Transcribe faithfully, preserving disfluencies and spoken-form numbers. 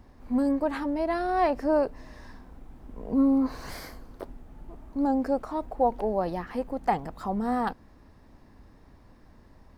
มึงกูทำไม่ได้คือมึงคือครอบครัวกูอะอยากให้กูแต่งกับเขามาก